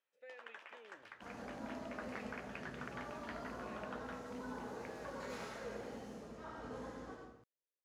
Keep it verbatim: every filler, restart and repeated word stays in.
Family Feud.